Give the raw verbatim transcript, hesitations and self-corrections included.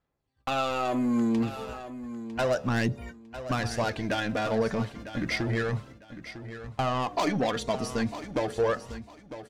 Um, I let my my slacking die in battle like a, like a true hero. Uh, oh, you water spout this thing. Go for it.